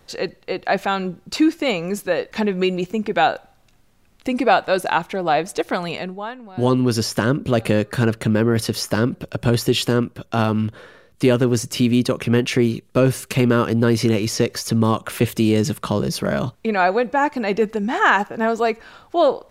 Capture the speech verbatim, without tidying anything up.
It, it, I found two things that kind of made me think about think about those afterlives differently. And one was... One was a stamp, like a kind of commemorative stamp, a postage stamp. Um, the other was a T V documentary. Both came out in nineteen eighty-six to mark fifty years of Col Israel. You know, I went back and I did the math and I was like, well,